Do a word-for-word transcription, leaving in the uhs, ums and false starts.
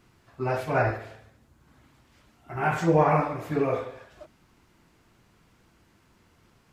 left leg. And after a while I'm going to feel a